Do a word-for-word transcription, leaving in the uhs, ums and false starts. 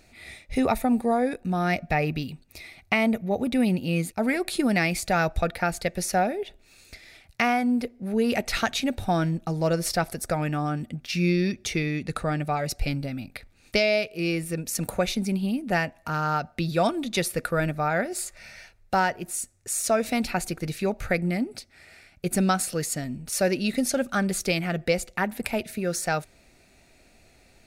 who are from Grow My Baby. And what we're doing is a real Q and A style podcast episode. And we are touching upon a lot of the stuff that's going on due to the coronavirus pandemic. There is some questions in here that are beyond just the coronavirus, but it's so fantastic that if you're pregnant, it's a must listen so that you can sort of understand how to best advocate for yourself.